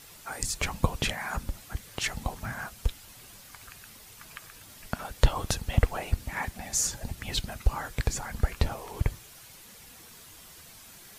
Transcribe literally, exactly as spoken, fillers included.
Ice Jungle Jam, a jungle map. Uh, Toad's Midway Madness, an amusement park designed by Toad.